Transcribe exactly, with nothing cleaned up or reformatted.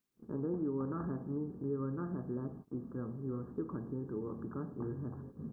and then you will not have mean you will not have less wisdom. You will still continue to work because you have